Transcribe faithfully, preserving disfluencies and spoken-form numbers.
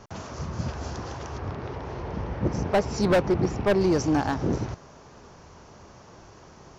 спасибо ты бесполезная